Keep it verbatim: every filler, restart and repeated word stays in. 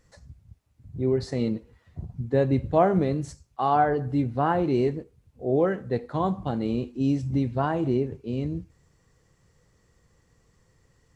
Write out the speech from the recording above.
You were saying the departments are divided, or the company is divided in